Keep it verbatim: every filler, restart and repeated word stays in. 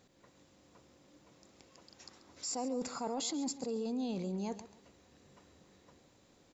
салют хорошее настроение или нет